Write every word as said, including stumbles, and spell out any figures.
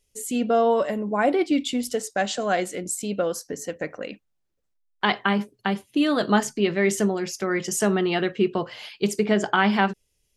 S I B O, and why did you choose to specialize in S I B O specifically? I, I, I feel it must be a very similar story to so many other people. It's because I have